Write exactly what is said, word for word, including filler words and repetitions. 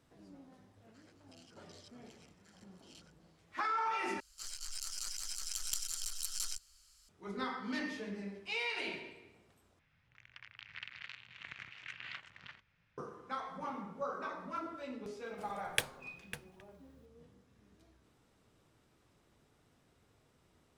How is it was not mentioned in any, not one word, not one thing was said about Africa.